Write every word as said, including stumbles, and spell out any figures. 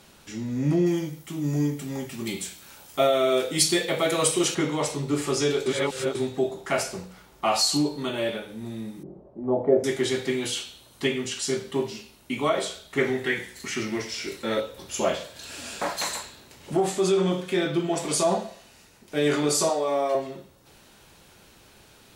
Muito, muito, muito bonitos. Uh, isto é, é para aquelas pessoas que gostam de fazer um pouco custom, à sua maneira. Não quer dizer que a gente tenha, tenhamos que ser todos iguais, cada um tem os seus gostos uh, pessoais. Vou fazer uma pequena demonstração em relação a,